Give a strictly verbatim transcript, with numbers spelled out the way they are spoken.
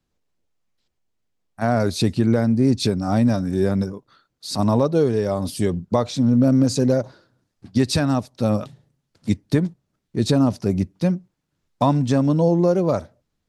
Ha, şekillendiği için aynen, yani sanala da öyle yansıyor. Bak şimdi ben mesela geçen hafta gittim. Geçen hafta gittim. Amcamın oğulları var.